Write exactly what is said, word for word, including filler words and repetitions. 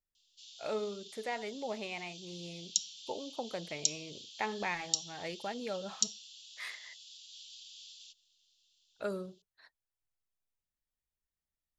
Ừ, thực ra đến mùa hè này thì cũng không cần phải đăng bài hoặc là ấy quá nhiều đâu. Ừ,